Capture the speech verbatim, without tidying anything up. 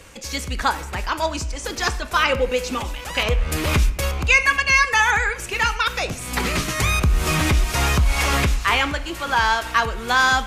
It's just because. Like, I'm always, it's a justifiable bitch moment, okay? Getting on my damn nerves. Get out my face. I am looking for love. I would love